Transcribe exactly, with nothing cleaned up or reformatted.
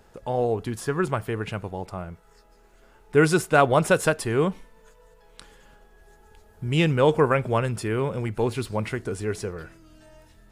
Oh, dude, Sivir is my favorite champ of all time. There's this that one set set two. Me and Milk were ranked one and two, and we both just one tricked Azir Sivir.